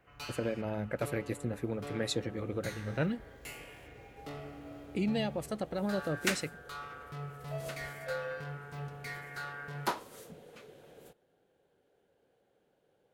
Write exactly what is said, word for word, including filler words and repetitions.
Κατάφερε να, κατάφερε και αυτοί να φύγουν από τη μέση όσο πιο γρήγορα γινόταν. Είναι από αυτά τα πράγματα τα οποία σε...